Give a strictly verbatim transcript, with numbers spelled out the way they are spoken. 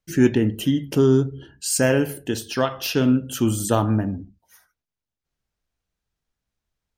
für den Titel "Self Destruction" zusammen.